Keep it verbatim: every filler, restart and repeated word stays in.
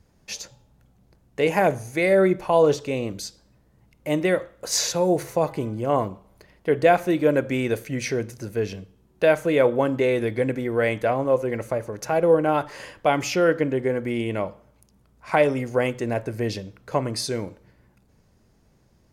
They have very polished games, and they're so fucking young. They're definitely going to be the future of the division. Definitely at one day they're going to be ranked. I don't know if they're going to fight for a title or not, but I'm sure they're going to be, you know, highly ranked in that division coming soon.